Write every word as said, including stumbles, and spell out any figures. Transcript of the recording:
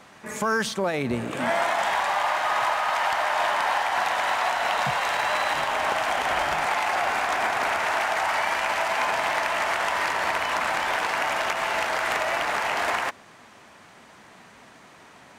First Lady.